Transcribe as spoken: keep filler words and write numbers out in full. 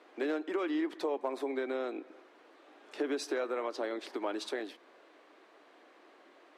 내년 일월 이일부터 방송되는 케이비에스 대하드라마 장영실도 많이 시청해 주십시오.